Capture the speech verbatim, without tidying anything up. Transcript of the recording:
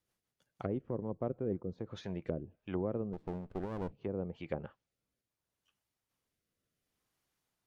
Ahí formó parte del Consejo Sindical, lugar donde se vinculó a la izquierda mexicana.